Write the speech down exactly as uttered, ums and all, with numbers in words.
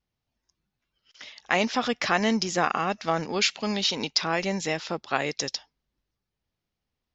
Einfache Kannen dieser Art waren ursprünglich in Italien sehr verbreitet.